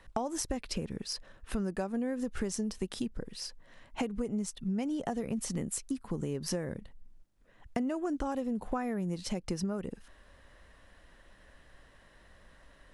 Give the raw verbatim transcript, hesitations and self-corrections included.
All the spectators, from the governor of the prison to the keepers, had witnessed many other incidents equally absurd, and no one thought of inquiring the detective's motive.